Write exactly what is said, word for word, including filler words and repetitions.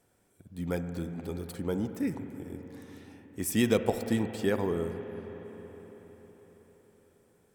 de, de notre humanité. Et essayer d'apporter une pierre... Euh,